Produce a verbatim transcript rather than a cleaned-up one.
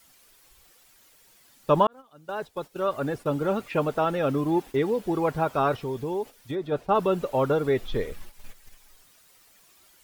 તમારા અંદાજપત્ર અને સંગ્રહ ક્ષમતાને અનુરૂપ એવો પુરવઠાકાર શોધો જે જથ્થાબંધ ઓર્ડર વેચશે.